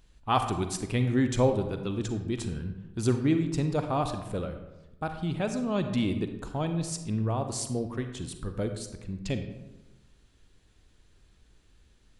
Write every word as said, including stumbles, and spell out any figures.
Afterwards, the kangaroo told her that the little bittern is a really tender-hearted fellow, but he has an idea that kindness in rather small creatures provokes the contempt.